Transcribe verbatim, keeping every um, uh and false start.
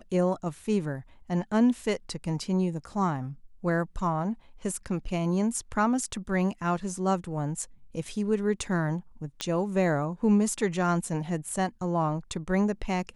ill of fever and unfit to continue the climb, whereupon his companions promised to bring out his loved ones if he would return with Joe Varro, whom Mister Johnson had sent along to bring the pack